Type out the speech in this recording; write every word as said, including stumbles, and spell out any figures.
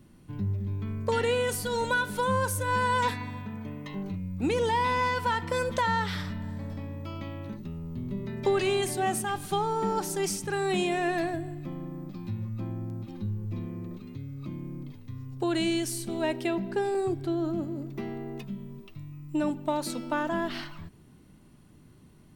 Por isso uma força me leva a cantar. Por isso essa força estranha. Por isso é que eu canto, não posso parar.